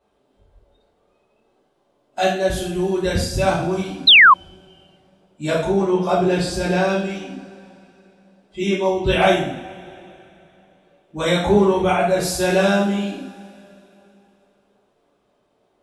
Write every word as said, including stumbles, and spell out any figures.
أن سجود السهو يكون قبل السلام في موضعين، ويكون بعد السلام